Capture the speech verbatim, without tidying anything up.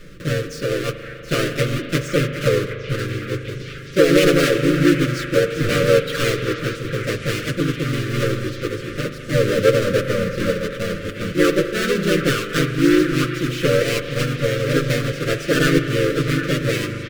And so, sorry, I, I say code, you know, with it. So a lot of our reading scripts and our child movements and things like that, I think it can be really useful to some folks. Oh, yeah, they're going to definitely see what the child movement. Now, before we jump out, I do want to show off one thing, a little bonus that I said I would do. It won't take long.